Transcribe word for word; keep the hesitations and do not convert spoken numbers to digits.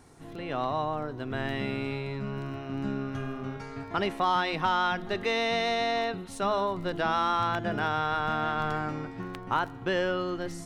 Flee o'er the main. And if I had the gifts of the Dardanelle, I'd build a